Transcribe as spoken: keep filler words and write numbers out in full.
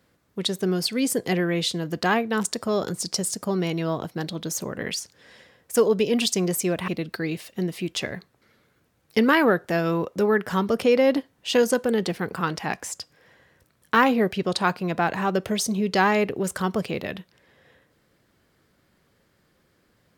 which is the most recent iteration of the Diagnostical and Statistical Manual of Mental Disorders. So it will be interesting to see what complicated grief in the future. In my work, though, the word complicated shows up in a different context. I hear people talking about how the person who died was complicated.